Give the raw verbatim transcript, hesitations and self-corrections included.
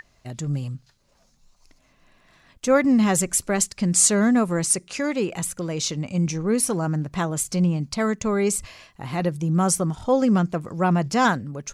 Adumim. Jordan has expressed concern over a security escalation in Jerusalem and the Palestinian territories ahead of the Muslim holy month of Ramadan, which